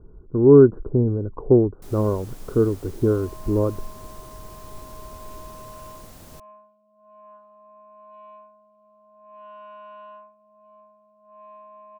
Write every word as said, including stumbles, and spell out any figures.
The words came in a cold snarl that curdled the hearer's blood.